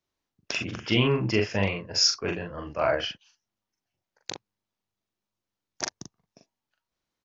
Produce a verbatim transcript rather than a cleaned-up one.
Bhí Dean Dé féin a scoileann an bhfear.